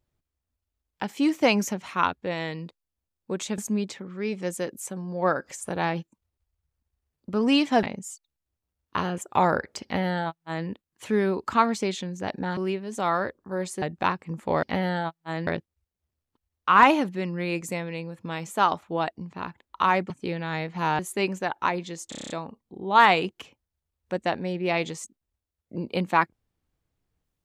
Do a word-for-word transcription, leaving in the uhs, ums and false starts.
a few things have happened which has me to revisit some works that I believe have as art, and through conversations that Matt believe is art versus back and forth, and I have been re-examining with myself what in fact I both you and I have had things that I just don't like, but that maybe I just in fact